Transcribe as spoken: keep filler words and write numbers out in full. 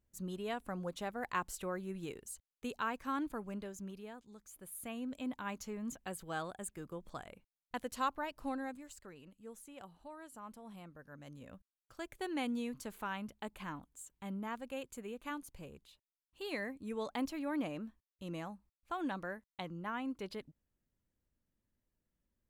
Media from whichever app store you use. The icon for Windows Media looks the same in iTunes as well as Google Play. At the top right corner of your screen, you'll see a horizontal hamburger menu. Click the menu to find Accounts and navigate to the Accounts page. Here, you will enter your name, email, phone number, and nine-digit